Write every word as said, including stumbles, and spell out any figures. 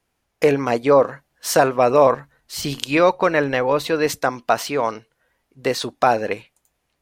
El mayor, Salvador, siguió con el negocio de estampación de su padre.